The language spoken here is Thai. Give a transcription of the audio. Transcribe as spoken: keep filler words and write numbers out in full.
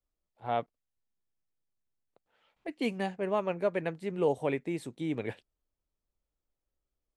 ครับไม่จริงนะเป็นว่ามันก็เป็นน้ำจิ้มโลควอลิตี้สุกี้เหมือนกัน